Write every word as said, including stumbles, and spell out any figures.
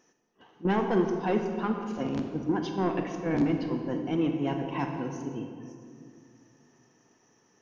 Melbourne's post-punk scene was much more experimental than any of the other capital cities.